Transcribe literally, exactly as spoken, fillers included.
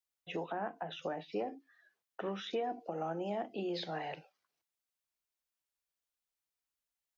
jugar a Suècia, Rússia, Polònia i Israel.